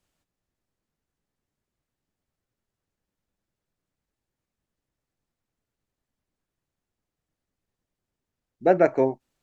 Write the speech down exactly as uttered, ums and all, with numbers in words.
Ben d'accord.